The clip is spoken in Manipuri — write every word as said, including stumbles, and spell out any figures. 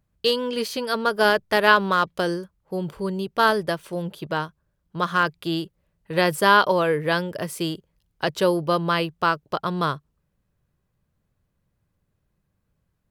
ꯏꯪ ꯂꯤꯁꯤꯡ ꯑꯃꯒ ꯇꯔꯥꯃꯥꯄꯜ ꯍꯨꯝꯐꯨꯅꯤꯄꯥꯜꯗ ꯐꯣꯡꯈꯤꯕ ꯃꯍꯥꯛꯀꯤ ꯔꯥꯖꯥ ꯑꯧꯔ ꯔꯪꯛ ꯑꯁꯤ ꯑꯆꯧꯕ ꯃꯥꯏꯄꯥꯛꯄ ꯑꯃ